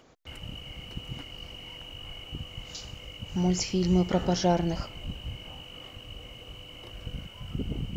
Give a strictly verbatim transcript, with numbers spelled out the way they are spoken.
мультфильмы про пожарных